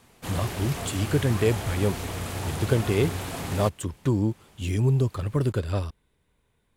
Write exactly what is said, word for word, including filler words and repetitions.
నాకు చీకటంటే భయం, ఎందుకంటే నా చుట్టూ ఏముందో కనపడదు కదా.